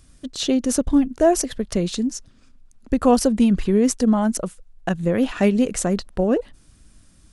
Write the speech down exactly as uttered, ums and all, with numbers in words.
Did she disappoint those expectations because of the imperious demands of a very highly excited boy?